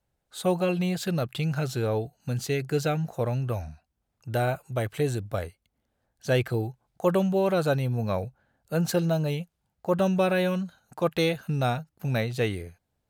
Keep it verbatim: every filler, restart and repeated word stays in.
सगालनि सोनाबथिं हाजोआव मोनसे गोजाम खरं दं, दा बायफ्लेजोब्बाय, जायखौ कदम्ब राजानि मुङाव ओनसोलनाङै कदम्बारायण क'टे होनना बुंनाय जायो।